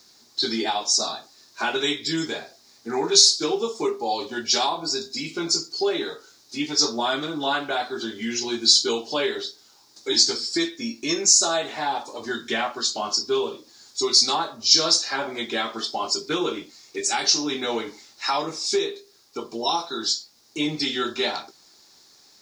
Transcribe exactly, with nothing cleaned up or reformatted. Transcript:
to the outside. How do they do that? In order to spill the football, your job as a defensive player, defensive linemen and linebackers are usually the spill players, is to fit the inside half of your gap responsibility. So it's not just having a gap responsibility, it's actually knowing how to fit the blockers into your gap.